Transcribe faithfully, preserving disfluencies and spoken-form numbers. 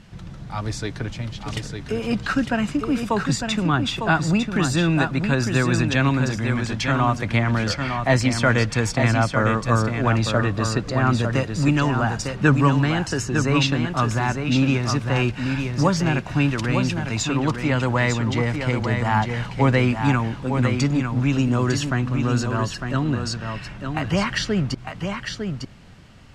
Obviously, it could have changed. Obviously, it could, it, it could, but I think we it focused could, too much. We, focused uh, we too presume much. that because uh, there was a gentleman's agreement to turn off the cameras as he started to stand up or, or when he started to sit down, that, that we know less. The romanticization of that media, as if they, wasn't that a quaint arrangement? They sort of looked the other way when J F K did that, or they, you know, or they didn't really notice Franklin Roosevelt's illness. They actually did. They actually did.